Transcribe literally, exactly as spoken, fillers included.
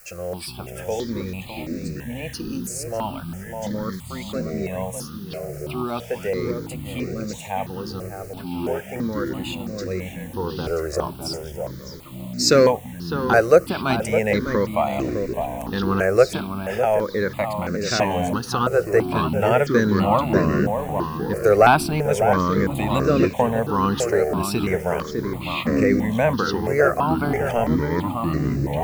have told me you need to eat smaller, more frequent meals throughout the day to keep my metabolism working more efficiently for better results. So, so I looked at my D N A profile, and when I looked at how it affects my metabolism, I saw that they could not have been more wrong. If their last name was wrong, if they lived on the corner of Wrong Street in the city of Wrong. Okay, remember, we are all very common.